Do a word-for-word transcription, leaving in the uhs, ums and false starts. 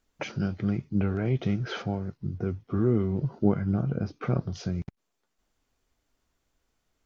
Unfortunately, the ratings for "The Brew" were not as promising.